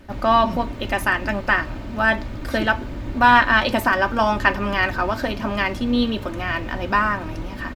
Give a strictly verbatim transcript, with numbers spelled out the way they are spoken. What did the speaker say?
แล้วก็พวกเอกสารต่างๆว่าเคยรับว่าเอกสารรับรองการทำงานค่ะว่าเคยทำงานที่นี่มีผลงานอะไรบ้างอะไรเงี้ยค่ะ